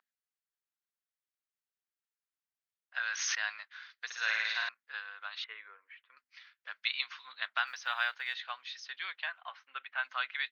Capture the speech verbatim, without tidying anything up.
Evet, yani, mesela geçen, eee, ben şey görmüştüm. Ya, bir influen ya, ben mesela hayata geç kalmış hissediyorken aslında bir tane takip